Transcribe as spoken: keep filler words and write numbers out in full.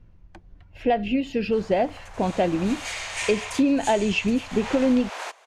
Flavius Josèphe, quant à lui, estime à les Juifs des colonies